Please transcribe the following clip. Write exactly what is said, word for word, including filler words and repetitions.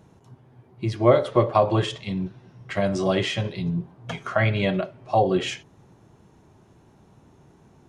His works were published in translation in Ukrainian, Polish,